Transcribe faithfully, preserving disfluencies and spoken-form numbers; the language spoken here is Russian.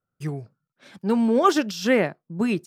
Ю. Ну, может же быть